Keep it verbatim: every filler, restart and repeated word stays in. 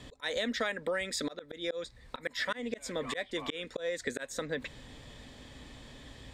I am trying to bring some other videos. I've been trying to get some objective gameplays because that's something